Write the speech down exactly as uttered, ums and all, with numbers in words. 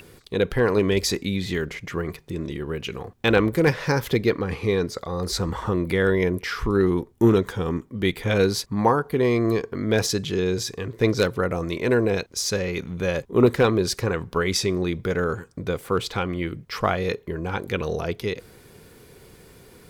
It apparently makes it easier to drink than the original. And I'm going to have to get my hands on some Hungarian True Unicum because marketing messages and things I've read on the internet say that Unicum is kind of bracingly bitter. The first time you try it, you're not going to like it.